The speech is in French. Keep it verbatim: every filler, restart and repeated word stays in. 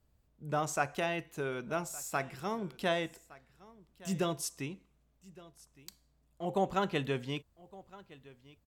dans sa quête, euh, dans sa grande quête d'identité, on comprend qu'elle devient